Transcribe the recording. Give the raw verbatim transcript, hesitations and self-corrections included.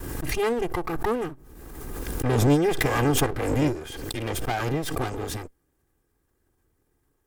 comercial de Coca-Cola. Los niños quedaron sorprendidos y los padres, cuando se